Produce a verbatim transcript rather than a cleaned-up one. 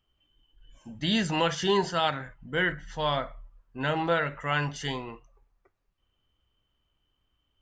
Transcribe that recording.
These machines are built for number crunching.